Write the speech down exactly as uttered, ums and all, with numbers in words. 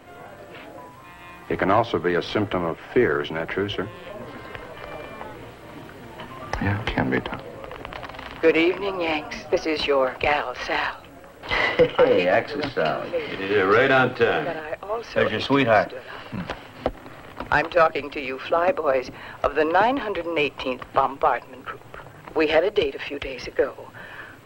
It can also be a symptom of fear, isn't that true, sir? Yeah, it can be, Tom. Good evening, Yanks. This is your gal, Sal. Hey, Axel Sal. Yeah, right on time. There's your sweetheart. I'm talking to you flyboys of the nine hundred eighteenth Bombardment Group. We had a date a few days ago.